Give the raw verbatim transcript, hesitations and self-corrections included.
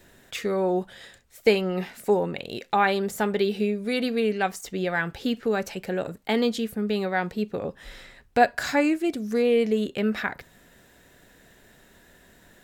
natural thing for me. I'm somebody who really, really loves to be around people. I take a lot of energy from being around people. But COVID really impacted